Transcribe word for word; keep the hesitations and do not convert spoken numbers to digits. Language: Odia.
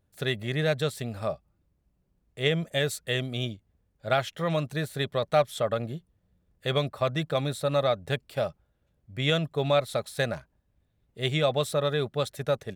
Shri Giriraj Singh, M S M E ରାଷ୍ଟ୍ରମନ୍ତ୍ରୀ ଶ୍ରୀ ପ୍ରତାପ ଷଡ଼ଙ୍ଗୀ ଏବଂ ଖଦି କମିଶନର ଅଧ୍ୟକ୍ଷ ବିୟନ କୁମାର ସକ୍ସେନା ଏହି ଅବସରରେ ଉପସ୍ଥିତ ଥିଲେ ।